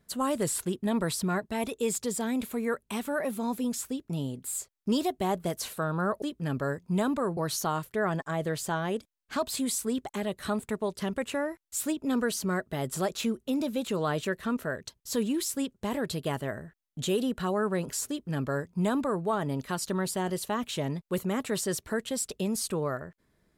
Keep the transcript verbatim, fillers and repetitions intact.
That's why the Sleep Number Smart Bed is designed for your ever-evolving sleep needs. Need a bed that's firmer, Sleep Number, number, or softer on either side? Helps you sleep at a comfortable temperature? Sleep Number Smart Beds let you individualize your comfort, so you sleep better together. J D Power ranks Sleep Number number one in customer satisfaction with mattresses purchased in-store.